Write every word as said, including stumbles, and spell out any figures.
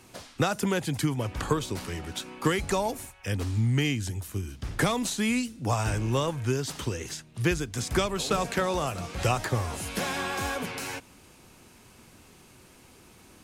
Not to mention two of my personal favorites, great golf and amazing food. Come see why I love this place. Visit discover south carolina dot com.